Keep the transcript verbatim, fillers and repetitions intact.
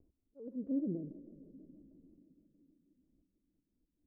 What would you do to me?